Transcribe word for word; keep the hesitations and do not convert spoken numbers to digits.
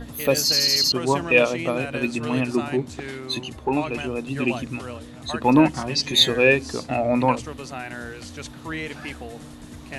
facilement et à réparer avec des moyens locaux, ce qui prolonge la durée de vie de l'équipement. Cependant, un risque serait qu'en rendant